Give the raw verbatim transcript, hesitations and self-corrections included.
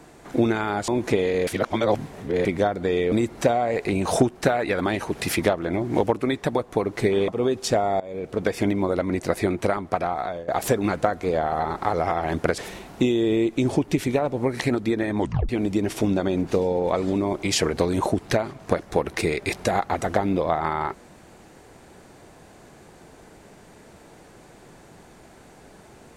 Una acción que de unista, injusta y además injustificable, ¿no? Oportunista pues porque aprovecha el proteccionismo de la administración Trump para hacer un ataque a, a las empresas. E injustificada pues porque es que no tiene motivación ni tiene fundamento alguno, y sobre todo injusta pues porque está atacando a